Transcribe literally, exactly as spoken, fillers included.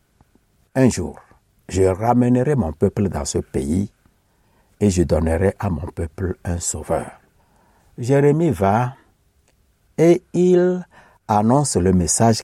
Un jour, je ramènerai mon peuple dans ce pays et je donnerai à mon peuple un sauveur. Jérémie va et il annonce le message